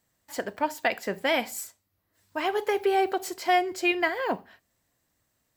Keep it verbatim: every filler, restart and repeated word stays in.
At the prospect of this, where would they be able to turn to now?